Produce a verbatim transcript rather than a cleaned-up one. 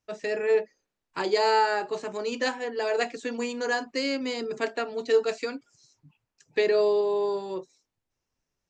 hacer allá cosas bonitas. La verdad es que soy muy ignorante, me, me falta mucha educación, pero